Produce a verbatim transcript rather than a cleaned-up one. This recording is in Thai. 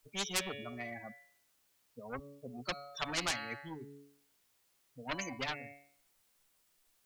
พี่ให้ผมทำไงครับเดี๋ยวผมก็ทำไม่ใหม่เลยพี่ผมว่าไม่เห็นยาก